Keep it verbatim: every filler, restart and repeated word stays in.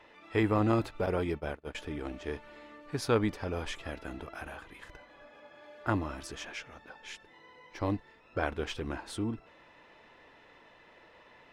حیوانات برای برداشت یونجه حسابی تلاش کردند و عرق ریختند، اما ارزشش را داشت، چون برداشت محصول